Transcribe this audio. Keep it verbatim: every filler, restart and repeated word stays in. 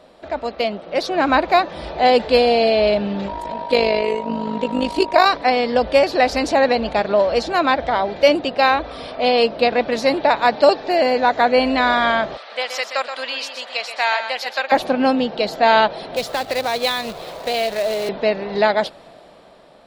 Capotent es una marca eh, que, que dignifica eh, lo que és l'essència de Benicarló. És una marca autèntica eh, que representa a tota la cadena del sector turístic, que està, del sector gastronòmic que està, que està treballant per, eh, per la gastronomia.